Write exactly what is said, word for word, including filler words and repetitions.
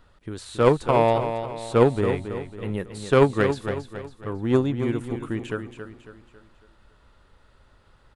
He was so tall, so big, and yet so graceful, a really beautiful creature.